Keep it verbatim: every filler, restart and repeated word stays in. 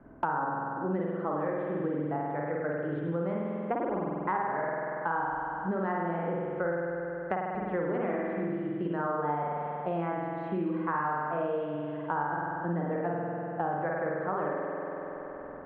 uh, woman of color to win Best Director for Asian women. Second woman ever. Uh, Nomadland is the first Best Picture winner to be female-led and to have a uh, another a, a director of color